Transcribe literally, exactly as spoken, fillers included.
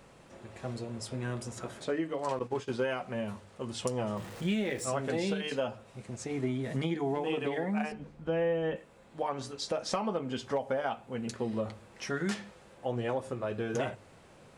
It comes on the swing arms and stuff. So you've got one of the bushes out now of the swing arm. Yes, I indeed. can see the you can see the needle roller needle, bearings, and they're ones that start. Some of them just drop out when you pull the. True. On the Elephant, they do that. Yeah.